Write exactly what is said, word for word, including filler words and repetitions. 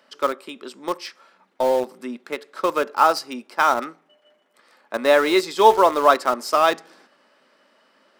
He's got to keep as much of the pit covered as he can. And there he is. He's over on the right-hand side.